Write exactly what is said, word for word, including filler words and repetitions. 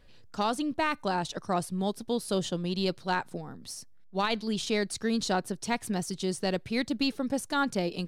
causing backlash across multiple social media platforms. Widely shared screenshots of text messages that appeared to be from Pescante